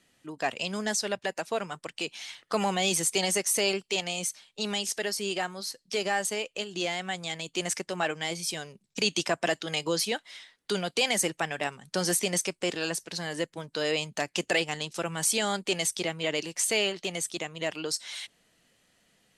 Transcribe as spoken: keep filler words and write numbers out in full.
lugar, en una sola plataforma, porque como me dices, tienes Excel, tienes emails, pero si digamos llegase el día de mañana y tienes que tomar una decisión crítica para tu negocio, tú no tienes el panorama. Entonces tienes que pedirle a las personas de punto de venta que traigan la información, tienes que ir a mirar el Excel, tienes que ir a mirar los